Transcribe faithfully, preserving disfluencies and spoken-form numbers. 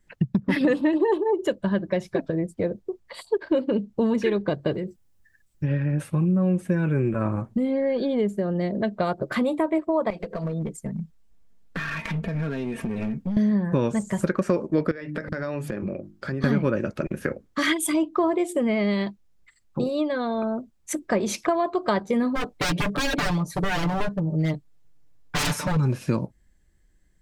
ちょっと恥ずかしかったですけど。面白かったです。えー、そんな温泉あるんだ。ねえ、いいですよね。なんか、あと、カニ食べ放題とかもいいんですよね。ああ、カニ食べ放題いいですね。うん。そう、なんか、それこそ僕が行った加賀温泉もカニ食べはい。放題だったんですよ。ああ、最高ですね。そう、いいなぁ。そっか、石川とかあっちの方って魚介類もすごいありますもんね。あ、そうなんですよ。